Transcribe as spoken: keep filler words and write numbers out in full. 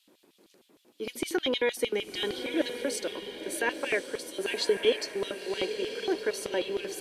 You can see something interesting they've done here to the crystal. The sapphire crystal is actually made to look like the acrylic crystal that you would have